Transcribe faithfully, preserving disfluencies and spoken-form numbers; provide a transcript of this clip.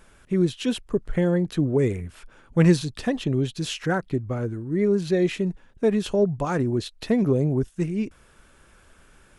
He was just preparing to wave when his attention was distracted by the realization that his whole body was tingling with the heat.